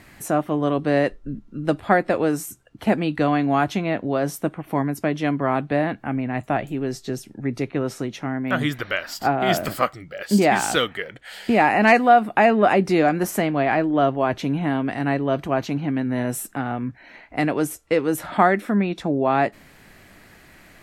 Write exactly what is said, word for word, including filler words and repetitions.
itself a little bit. The part that was kept me going watching it was the performance by Jim Broadbent. I mean, I thought he was just ridiculously charming. Oh, he's the best. Uh, he's the fucking best. Yeah. He's so good. Yeah, and I love, I, I do, I'm the same way. I love watching him, and I loved watching him in this. Um, and it was, it was hard for me to watch